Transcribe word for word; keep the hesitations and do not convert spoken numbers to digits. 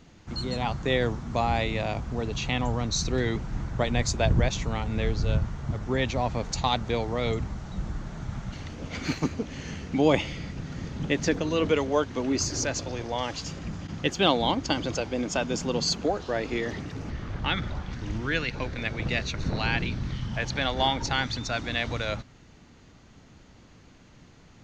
You get out there by uh, where the channel runs through, right next to that restaurant, and there's a, a bridge off of Toddville Road. Boy, it took a little bit of work, but we successfully launched. It's been a long time since I've been inside this little sport right here. I'm really hoping that we catch a flatty. It's been a long time since I've been able to